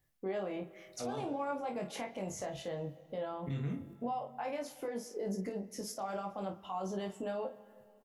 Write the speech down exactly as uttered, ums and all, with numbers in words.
Really. It's really more of like a check-in session, you know? Mm-hmm. Well, I guess first it's good to start off on a positive note.